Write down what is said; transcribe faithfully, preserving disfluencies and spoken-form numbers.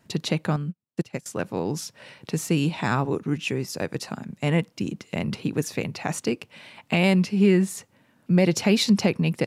to check on the test levels to see how it would reduce over time. And it did. And he was fantastic. And his meditation technique that